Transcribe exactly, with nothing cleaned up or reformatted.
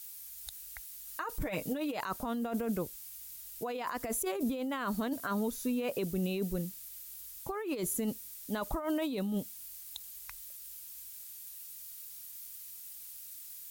Apre no ye akondododo. Waya akase ebie na ahon ahosu ye ebunebun. Koro yesin na koro no ye mu.